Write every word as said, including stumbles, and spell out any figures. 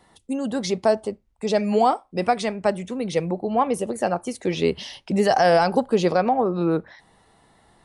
une ou deux que j'ai pas peut-être que j'aime moins, mais pas que j'aime pas du tout, mais que j'aime beaucoup moins. Mais c'est vrai que c'est un artiste que j'ai, qui est des, euh, un groupe que j'ai vraiment euh,